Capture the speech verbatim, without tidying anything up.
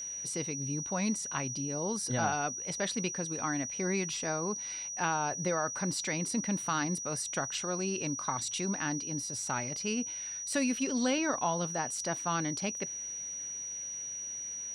specific viewpoints, ideals, yeah. uh, especially because we are in a period show. Uh, there are constraints and confines, both structurally in costume and in society. So if you layer all of that stuff on and take the